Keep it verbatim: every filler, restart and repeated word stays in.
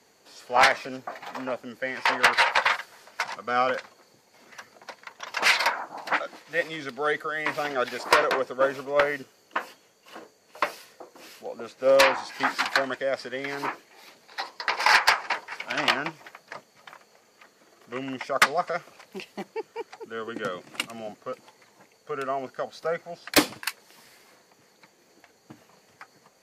It's flashing, nothing fancier about it. I didn't use a brake or anything, I just cut it with a razor blade. What this does is keeps the formic acid in, and boom shakalaka. There we go. I'm gonna put put it on with a couple staples.